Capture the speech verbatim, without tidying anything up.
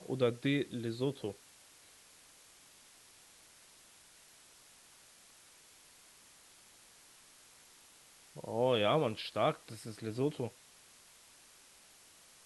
oder D. Lesotho? Oh ja, Mann, stark. Das ist Lesotho.